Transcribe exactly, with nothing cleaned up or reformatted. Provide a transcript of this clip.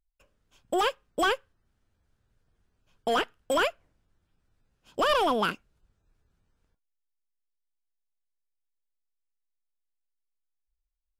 La la la la la la la.